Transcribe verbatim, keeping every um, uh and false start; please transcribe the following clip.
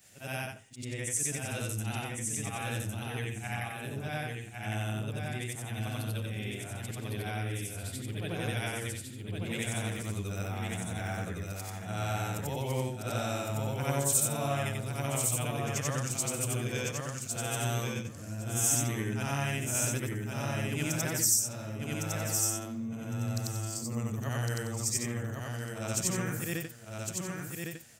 two hundred fifty